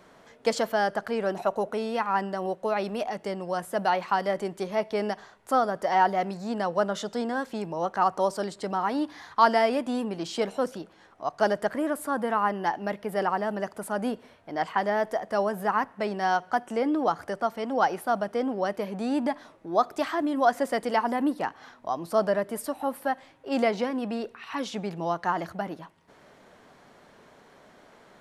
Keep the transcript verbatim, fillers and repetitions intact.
كشف تقرير حقوقي عن وقوع مئة وسبع حالات انتهاك طالت إعلاميين وناشطين في مواقع التواصل الاجتماعي على يد ميليشيا الحوثي. وقال التقرير الصادر عن مركز العلامة الاقتصادي إن الحالات توزعت بين قتل واختطاف وإصابة وتهديد واقتحام المؤسسات الإعلامية ومصادرة الصحف إلى جانب حجب المواقع الإخبارية.